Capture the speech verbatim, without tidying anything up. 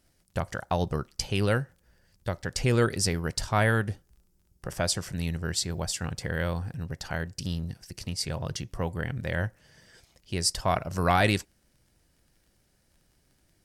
Doctor Albert Taylor. Doctor Taylor is a retired professor from the University of Western Ontario and a retired dean of the kinesiology program there. He has taught a variety of